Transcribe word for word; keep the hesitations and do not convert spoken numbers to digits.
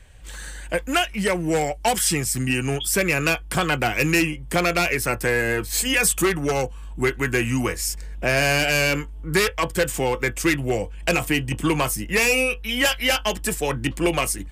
na ye war options mienu senia na Canada and they, Canada is at a fierce trade war with, with the U S. Um, they opted for the trade war and after diplomacy. Yeah, yeah, yeah, opted for diplomacy.